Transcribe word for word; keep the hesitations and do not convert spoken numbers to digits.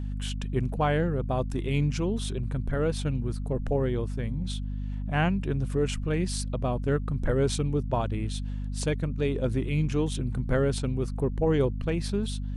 inquire about the angels in comparison with corporeal things, and, in the first place, about their comparison with bodies, secondly, of the angels in comparison with corporeal places,